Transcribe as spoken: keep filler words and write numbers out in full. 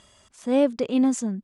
Save the innocent.